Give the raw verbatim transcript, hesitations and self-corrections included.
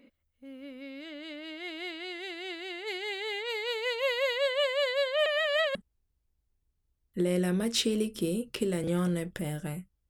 Lela ma cal ki ki lanyone peke.